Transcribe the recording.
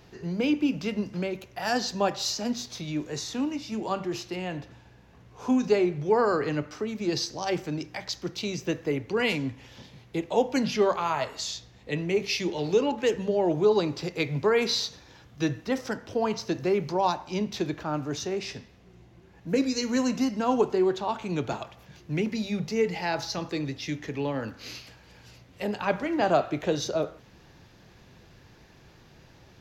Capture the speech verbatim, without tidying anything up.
maybe didn't make as much sense to you as soon as you understand who they were in a previous life and the expertise that they bring, it opens your eyes and makes you a little bit more willing to embrace the different points that they brought into the conversation. Maybe they really did know what they were talking about. Maybe you did have something that you could learn. And I bring that up because uh,